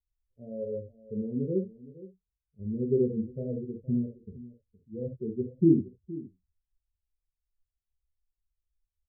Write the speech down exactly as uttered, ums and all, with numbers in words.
are thermometers, a negative and positive connection. Yes, there's a P.